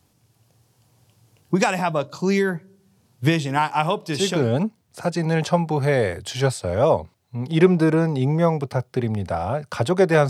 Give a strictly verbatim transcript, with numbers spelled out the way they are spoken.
We got to have a clear vision. I, I hope to show. 찍은 사진을 첨부해 주셨어요. 음, 이름들은 익명 부탁드립니다. 가족에 대한